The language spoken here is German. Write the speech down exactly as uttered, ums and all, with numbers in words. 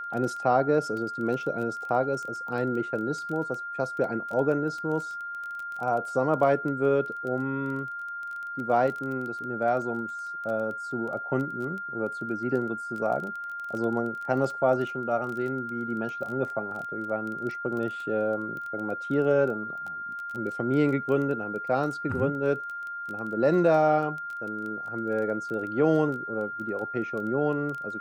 eines Tages, also dass die Menschheit eines Tages als ein Mechanismus, als fast wie ein Organismus äh, zusammenarbeiten wird, um die Weiten des Universums äh, zu erkunden oder zu besiedeln sozusagen. Also man kann das quasi schon daran sehen, wie die Menschheit angefangen hatte. Wir waren ursprünglich ähm, sagen wir mal Tiere, dann äh, haben wir Familien gegründet, dann haben wir Clans gegründet, dann haben wir Länder, dann haben wir ganze Regionen oder wie die Europäische Union, also